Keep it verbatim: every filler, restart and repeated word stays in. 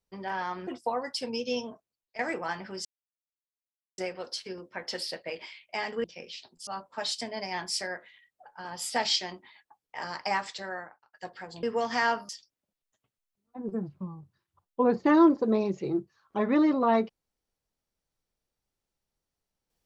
And um, look forward to meeting everyone who's able to participate. And we so a question and answer uh, session uh, after the presentation. We will have. Wonderful. Well, it sounds amazing. I really like